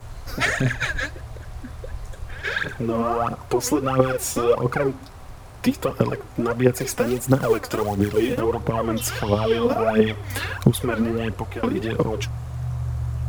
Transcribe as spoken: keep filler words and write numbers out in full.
No a posledná vec, okrem týchto nabíjacích staníc na elektromobily Europarlament schválil aj usmernenie, pokiaľ ide o